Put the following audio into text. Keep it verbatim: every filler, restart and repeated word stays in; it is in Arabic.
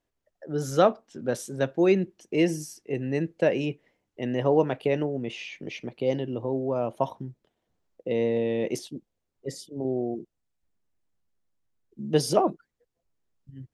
بالظبط. بس the point is ان انت ايه، ان هو مكانه مش مش مكان اللي هو فخم. آه اسم اسمه. بالظبط.